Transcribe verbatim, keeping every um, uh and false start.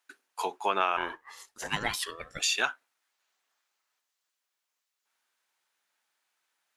걷거나 응. 무슨 할 수 있는 것이야?